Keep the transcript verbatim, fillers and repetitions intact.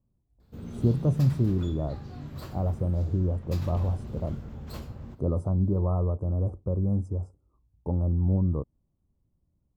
cierta sensibilidad a las energías del bajo astral que los han llevado a tener experiencias con el mundo